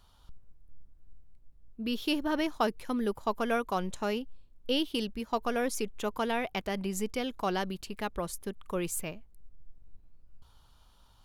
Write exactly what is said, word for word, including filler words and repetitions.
বিশেষভাৱে সক্ষম লোকসকলৰ কণ্ঠই এই শিল্পীসকলৰ চিত্ৰকলাৰ এটা ডিজিটেল কলা বীথিকা প্ৰস্তুত কৰিছে।